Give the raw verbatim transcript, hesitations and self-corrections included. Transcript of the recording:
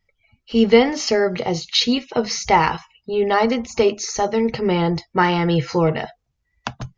He then served as Chief of Staff, United States Southern Command, Miami, Florida.